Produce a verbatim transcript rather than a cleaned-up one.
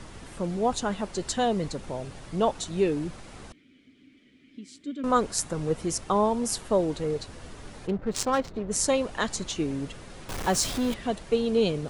from what I have determined upon, not you." He stood amongst them with his arms folded, in precisely the same attitude as he had been in